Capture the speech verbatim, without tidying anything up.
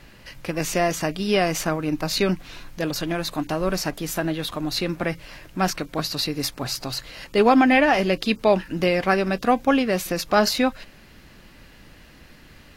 que desea esa guía, esa orientación de los señores contadores. Aquí están ellos, como siempre, más que puestos y dispuestos. De igual manera, el equipo de Radio Metrópoli, de este espacio,